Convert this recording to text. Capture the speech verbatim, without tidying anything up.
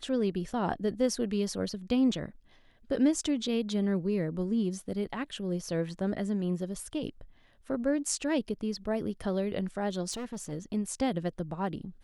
naturally be thought that this would be a source of danger, but Mister J. Jenner Weir believes that it actually serves them as a means of escape, for birds strike at these brightly colored and fragile surfaces instead of at the body.